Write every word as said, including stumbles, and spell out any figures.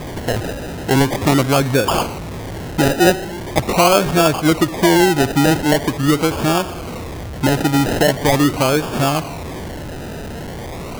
It looks kind of like this. Now if a car has liquid cooling with most electric vehicles have, most of these stop body cars have,